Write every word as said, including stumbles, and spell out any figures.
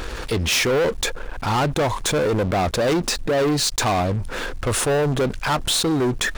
In short, our doctor in about eight days' time performed an absolute